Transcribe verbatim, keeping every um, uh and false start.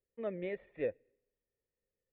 месте